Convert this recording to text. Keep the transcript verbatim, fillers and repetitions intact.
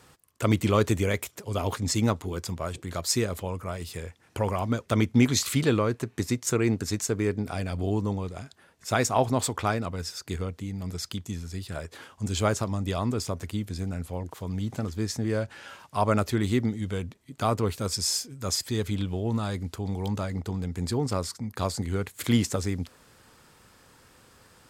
damit die Leute direkt, oder auch in Singapur zum Beispiel, gab es sehr erfolgreiche Programme, damit möglichst viele Leute Besitzerinnen, Besitzer werden einer Wohnung oder sei es auch noch so klein, aber es gehört ihnen und es gibt diese Sicherheit. Und in der Schweiz hat man die andere Strategie, wir sind ein Volk von Mietern, das wissen wir, aber natürlich eben über, dadurch, dass, es, dass sehr viel Wohneigentum, Grundeigentum den Pensionskassen gehört, fließt das eben.